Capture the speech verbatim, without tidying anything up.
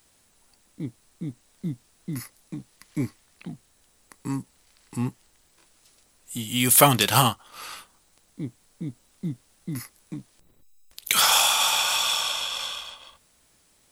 You found it, huh?